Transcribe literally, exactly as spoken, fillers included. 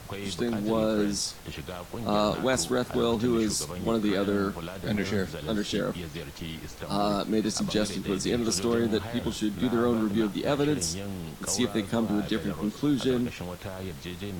Interesting was uh, Wes Rethwell, who was one of the other undersheriff, undersheriff uh, made a suggestion towards the end of the story that people should do their own review of the evidence and see if they come to a different conclusion.